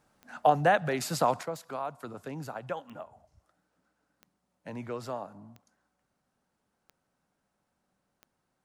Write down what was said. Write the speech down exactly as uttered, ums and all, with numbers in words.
On that basis, I'll trust God for the things I don't know. And he goes on.